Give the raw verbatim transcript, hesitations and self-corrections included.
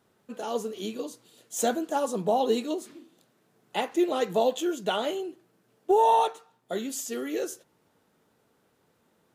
seven thousand eagles, seven thousand bald eagles, acting like vultures, dying? What? Are you serious?